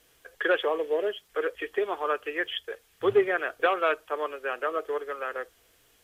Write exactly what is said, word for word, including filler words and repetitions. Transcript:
kurash olib borish bir sistema holatiga tushdi. Bu degani davlat tomonidan, davlat organlari